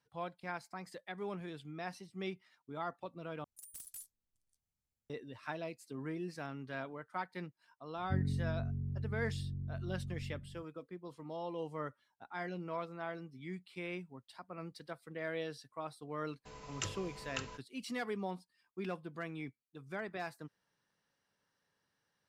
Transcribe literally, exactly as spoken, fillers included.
podcast. Thanks to everyone who has messaged me. We are putting it out on the, the highlights, the reels, and uh, we're attracting a large, uh, a diverse uh, listenership. So we've got people from all over uh, Ireland, Northern Ireland, the U K. We're tapping into different areas across the world, and we're so excited because each and every month we love to bring you the very best.